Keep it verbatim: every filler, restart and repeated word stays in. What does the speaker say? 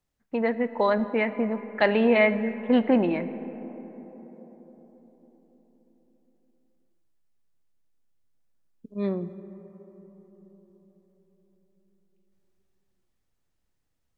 कि जैसे कौन सी ऐसी जो कली है जो खिलती नहीं है। हम्म।